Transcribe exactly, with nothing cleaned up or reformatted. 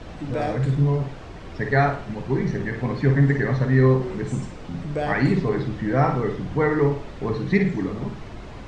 Claro, eso es uno, se queda, como tú dices, que he conocido gente que no ha salido de su Back. país o de su ciudad o de su pueblo o de su círculo, ¿no?